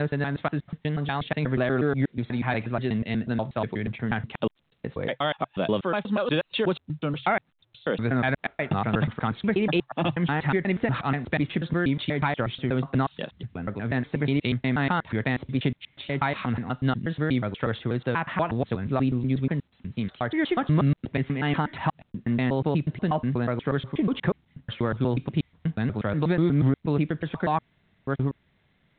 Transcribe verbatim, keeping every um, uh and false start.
and I'm just challenge chatting every layer. You said you had like and and then all for you to turn on this way. All right, that love first. That's your what's all right. First, I right, not for constant. eighty-eight times your twenty percent on space chips for each high stars to those not yes. Events eighty-eight time your fans be shared high on numbers for the stars to is the what so and lovely news we can team start your much space in time and then full people up for the stars which code sure people people and people people